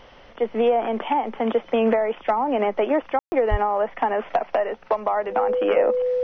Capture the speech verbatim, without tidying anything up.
just via intent and just being very strong in it, that you're stronger than all this kind of stuff that is bombarded onto you.